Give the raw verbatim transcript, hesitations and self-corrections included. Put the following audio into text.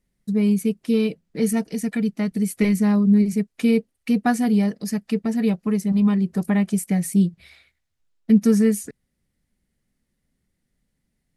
ve, dice que esa, esa carita de tristeza, uno dice, ¿qué, qué pasaría? O sea, ¿qué pasaría por ese animalito para que esté así? Entonces,